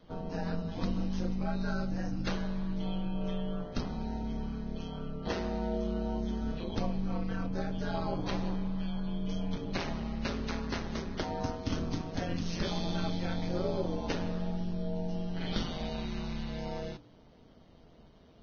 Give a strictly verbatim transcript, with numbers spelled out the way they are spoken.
That woman took my loving. Walked on out that door. And sure enough got cold.